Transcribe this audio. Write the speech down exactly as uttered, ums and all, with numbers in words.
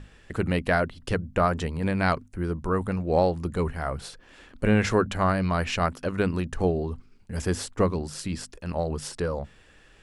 I could make out he kept dodging in and out through the broken wall of the goat-house, but in a short time my shots evidently told, as his struggles ceased and all was still.